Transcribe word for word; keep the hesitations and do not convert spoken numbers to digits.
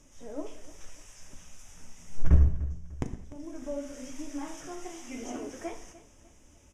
Zo. Mijn moeder boven zit hier aan mijn kant en jullie zijn oké?